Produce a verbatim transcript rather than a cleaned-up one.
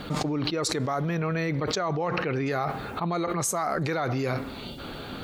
कबूल किया। उसके बाद में इन्होंने एक बच्चा अबॉर्ट कर दिया, हमल अपना गिरा दिया।